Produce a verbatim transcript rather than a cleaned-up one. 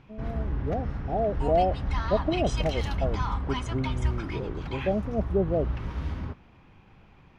Yeah, alright, well, that's pretty much covers parts. Did we, was there anything else you guys, like,